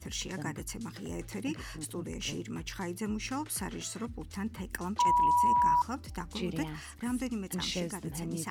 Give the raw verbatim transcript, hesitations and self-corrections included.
ეთერშია გადაცემა ღია ეთერი. სტუდიაში ირმა ჩხაიძე მუშაობს, სარეჟისორო პულტთან თეკლა მჭედლიძე გახლავთ. დაგვირგვინეთ რამდენიმე წამში გადაცემის